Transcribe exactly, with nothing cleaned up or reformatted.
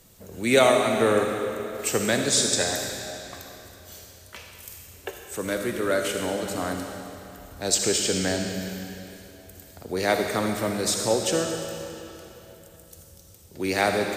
We are under tremendous attack from every direction all the time as Christian men. We have it coming from this culture. We have it